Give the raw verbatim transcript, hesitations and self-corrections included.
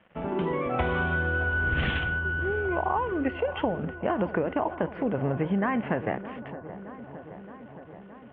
Ja, ein bisschen schon. Ja, das gehört ja auch dazu, dass man sich hineinversetzt.